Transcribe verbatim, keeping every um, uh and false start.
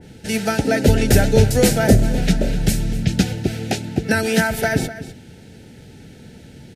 The bank like only Jago provide. Now we have fashion.